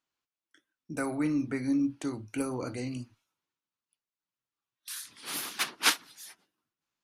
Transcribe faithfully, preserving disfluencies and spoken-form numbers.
The wind began to blow again.